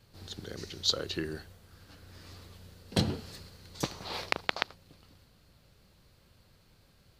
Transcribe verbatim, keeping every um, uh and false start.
Some damage inside here.